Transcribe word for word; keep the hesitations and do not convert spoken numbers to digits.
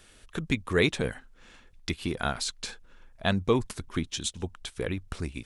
could be greater?" Dickie asked, and both the creatures looked very pleased.